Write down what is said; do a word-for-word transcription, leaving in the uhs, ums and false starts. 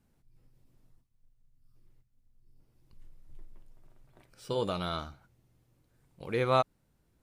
そうだな。俺は